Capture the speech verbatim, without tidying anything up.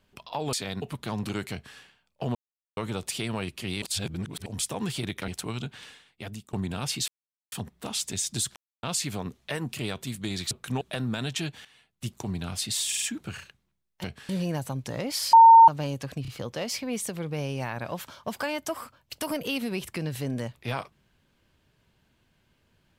alles zijn op kan drukken om te zorgen dat hetgeen wat je creëert, de omstandigheden creëert worden, ja, die combinatie is fantastisch. Dus de combinatie van en creatief bezig zijn en managen, die combinatie is super. Hoe ging dat dan thuis? Dan ben je toch niet veel thuis geweest de voorbije jaren? Of, of kan je toch, toch een evenwicht kunnen vinden? Ja.